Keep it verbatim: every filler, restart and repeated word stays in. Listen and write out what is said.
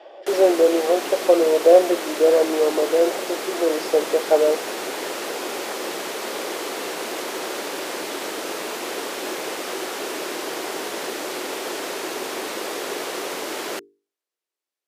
تو زندانی‌ها که خانواده‌ام به دیدارم می‌آمدند خطی نوشتم که خبر